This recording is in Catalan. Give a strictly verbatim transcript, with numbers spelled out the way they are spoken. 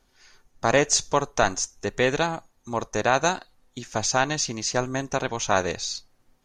Parets portants de pedra morterada i façanes inicialment arrebossades.